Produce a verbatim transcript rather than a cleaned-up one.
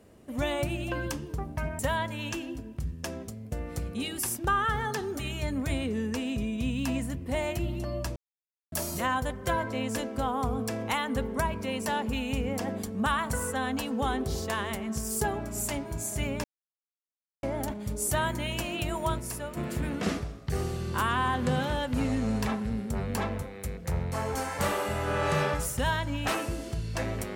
Rain, Donnie, you smile at me and really ease the pain. Now the dark days are gone and the bright days are here. My sunny one shines so sincere. Sunny one so true. I love you. Sunny